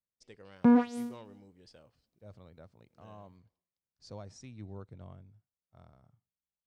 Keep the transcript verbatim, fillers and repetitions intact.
stick around. You're gonna remove yourself. Definitely, definitely. Yeah. Um, so I see you working on uh,